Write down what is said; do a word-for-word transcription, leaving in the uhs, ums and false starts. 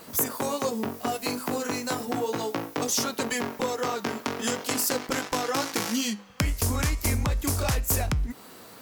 психологу, а він хворий на голову. А що тобі порадив? Якісь препарати? Ні. Пить, курить і матюкаться.